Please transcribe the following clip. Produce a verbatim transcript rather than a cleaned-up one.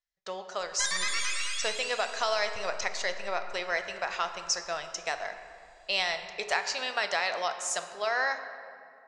dull color smoothie. So I think about color, I think about texture, I think about flavor, I think about how things are going together. And it's actually made my diet a lot simpler